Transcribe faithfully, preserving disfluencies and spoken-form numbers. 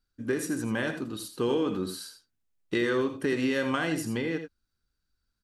Desses métodos todos, eu teria mais medo